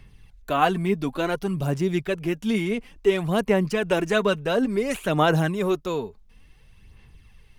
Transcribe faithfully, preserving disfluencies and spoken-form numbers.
काल मी दुकानातून भाजी विकत घेतली तेव्हा त्यांच्या दर्जाबद्दल मी समाधानी होतो.